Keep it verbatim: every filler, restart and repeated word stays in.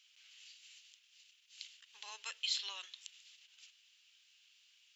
боба и слон